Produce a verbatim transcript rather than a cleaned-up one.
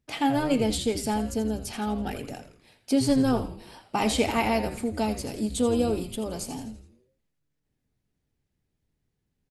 它那里的雪山真的超美的，就是那种白雪皑皑的覆盖着一座又一座的山。